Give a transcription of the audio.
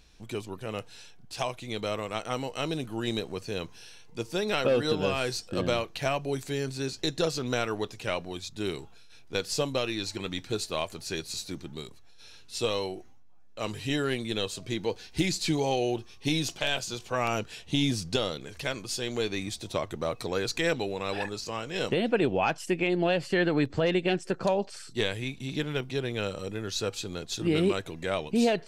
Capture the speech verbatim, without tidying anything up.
because we're kind of talking about it. I, I'm I'm in agreement with him. The thing I Both realize yeah. about Cowboy fans is it doesn't matter what the Cowboys do, that somebody is going to be pissed off and say it's a stupid move. So I'm hearing, you know, some people, he's too old, he's past his prime, he's done. It's kind of the same way they used to talk about Calais Campbell when I wanted to sign him. Did anybody watch the game last year that we played against the Colts? Yeah, he, he ended up getting a, an interception that should have yeah, been he, Michael Gallup's. He had